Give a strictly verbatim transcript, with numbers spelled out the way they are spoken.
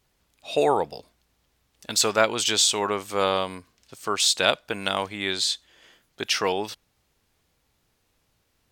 horrible. And so that was just sort of um, the first step, and now he is betrothed.